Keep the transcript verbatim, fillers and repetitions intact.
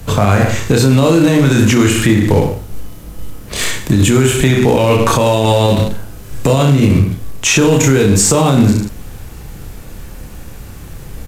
There's another name of the Jewish people. The Jewish people are called Banim, children, sons.